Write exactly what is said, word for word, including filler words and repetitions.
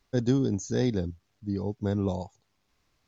I do in Salem, the old man laughed.